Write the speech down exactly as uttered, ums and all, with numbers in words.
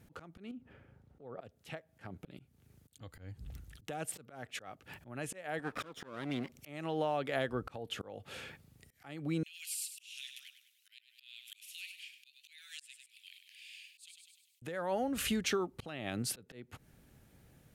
company or a tech company. Okay. That's the backdrop. And when I say agricultural, I mean analog agricultural. I, we know their own future plans that they